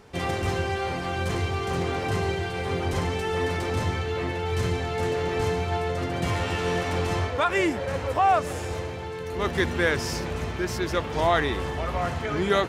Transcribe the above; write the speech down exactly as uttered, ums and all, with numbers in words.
Paris, France! Look at this. This is a party. New York